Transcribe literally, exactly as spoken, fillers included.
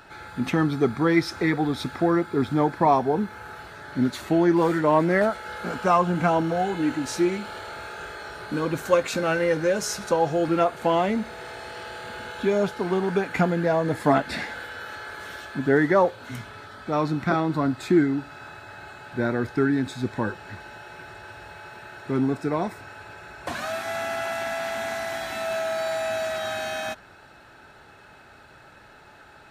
In terms of the brace able to support it, there's no problem. And it's fully loaded on there. A thousand pound mold, and you can see no deflection on any of this. It's all holding up fine. Just a little bit coming down the front. But there you go. A thousand pounds on two that are thirty inches apart. Go ahead and lift it off.